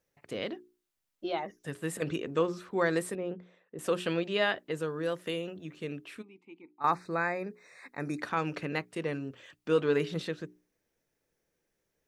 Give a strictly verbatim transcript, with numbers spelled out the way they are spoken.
Did. Yes. Just listen, pe- those who are listening, social media is a real thing. You can truly take it offline and become connected and build relationships with